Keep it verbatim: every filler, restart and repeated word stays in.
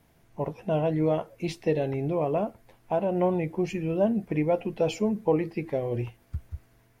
Ordenagailua ixtera nindoala, hara non ikusi dudan pribatutasun politika hori.